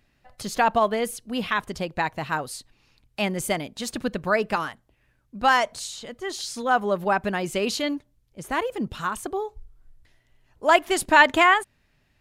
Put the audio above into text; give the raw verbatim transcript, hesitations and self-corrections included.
To stop all this, we have to take back the House and the Senate just to put the brake on. But at this level of weaponization, is that even possible? Like this podcast?